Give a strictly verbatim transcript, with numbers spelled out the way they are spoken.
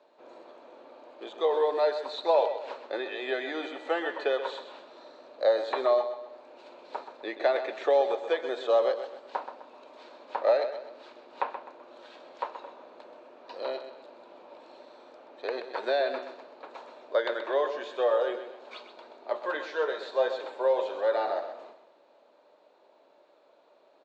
Just go real nice and slow. And you use your fingertips as, you know, you kind of control the thickness of it, right? Okay, okay. And then, like in the grocery store, they, I'm pretty sure they slice it frozen right on a